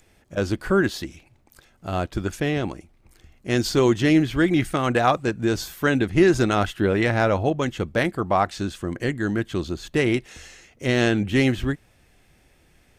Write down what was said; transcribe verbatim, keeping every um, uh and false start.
as a courtesy uh, to the family. And so James Rigney found out that this friend of his in Australia had a whole bunch of banker boxes from Edgar Mitchell's estate, and James Rigney